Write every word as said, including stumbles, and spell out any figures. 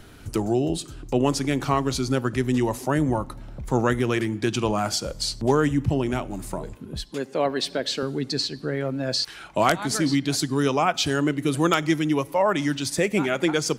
the rules, but once again, Congress has never given you a framework for regulating digital assets. Where are you pulling that one from? With all respect, sir, we disagree on this. Oh, I Congress, can see we disagree a lot, Chairman, because we're not giving you authority. You're just taking it. I think that's a